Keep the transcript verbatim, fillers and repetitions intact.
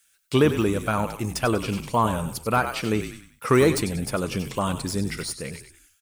glibly about intelligent clients, but actually creating an intelligent client is interesting.